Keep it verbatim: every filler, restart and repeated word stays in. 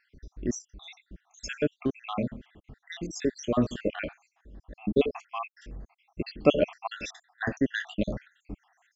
is seven two nine eight six one five and date of birth is third of March nineteen ninety-nine.